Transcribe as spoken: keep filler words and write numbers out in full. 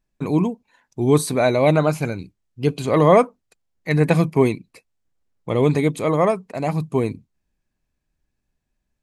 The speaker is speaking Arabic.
نقوله. وبص بقى، لو انا مثلا جبت سؤال غلط انت تاخد بوينت، ولو انت جبت سؤال غلط انا هاخد بوينت.